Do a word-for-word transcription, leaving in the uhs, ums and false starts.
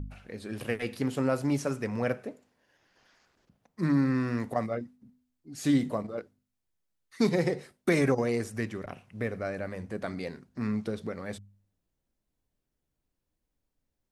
Es, el requiem son las misas de muerte. Mm, cuando hay- sí, cuando hay- pero es de llorar, verdaderamente también. Mm, Entonces, bueno, eso.